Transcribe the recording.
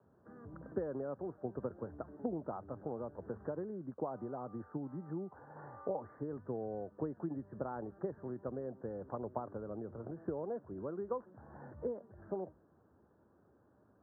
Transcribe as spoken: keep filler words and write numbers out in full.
Beh, mi ha dato lo spunto per questa puntata. Sono andato a pescare lì, di qua, di là, di su, di giù. Ho scelto quei quindici brani che solitamente fanno parte della mia trasmissione, qui Wild Eagles, e sono